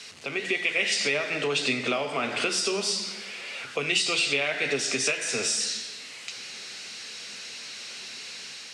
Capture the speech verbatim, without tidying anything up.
damit wir gerecht werden durch den Glauben an Christus und nicht durch Werke des Gesetzes.